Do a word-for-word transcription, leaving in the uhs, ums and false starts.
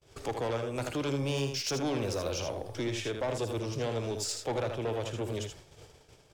pokoleń, na którym mi szczególnie zależało. Czuję się bardzo wyróżniony móc pogratulować również